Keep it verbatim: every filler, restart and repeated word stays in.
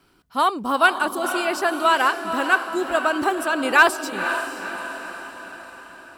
हम भवन एसोसिएशन द्वारा धनक कुप्रबन्धनसँ निराश छी।